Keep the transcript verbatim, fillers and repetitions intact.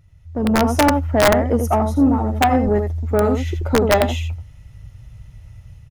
The Musaf prayer is also modified with Rosh Chodesh.